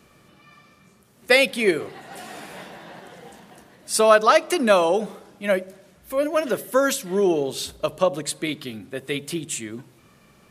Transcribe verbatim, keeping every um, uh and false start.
Thank you. So I'd like to know, you know, for one of the first rules of public speaking that they teach you